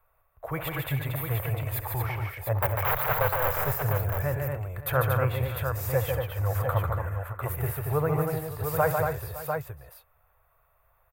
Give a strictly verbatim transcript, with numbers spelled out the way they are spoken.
Quick strategic thinking is crucial, and persistent independent determination is essential in overcoming them. It's this willingness, decisiveness,